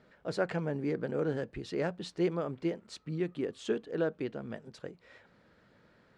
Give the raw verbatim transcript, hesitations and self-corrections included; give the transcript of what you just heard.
Og så kan man via noget, der hedder P C R, bestemme, om den spire giver et sødt eller et bitter mandeltræ.